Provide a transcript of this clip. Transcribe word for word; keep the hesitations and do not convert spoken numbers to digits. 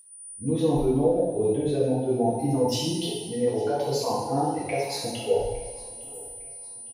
Nous en venons aux deux amendements identiques numéros quatre cent un et quatre cent trois.